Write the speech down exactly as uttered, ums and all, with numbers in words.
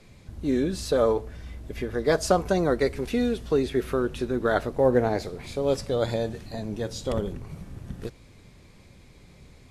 use. So if you forget something or get confused, please refer to the graphic organizer. So let's go ahead and get started.